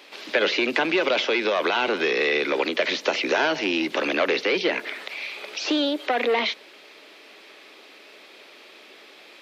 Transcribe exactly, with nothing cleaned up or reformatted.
Pero sí, en cambio, habrás oído hablar de lo bonita que es esta ciudad y pormenores de ella. Sí, por las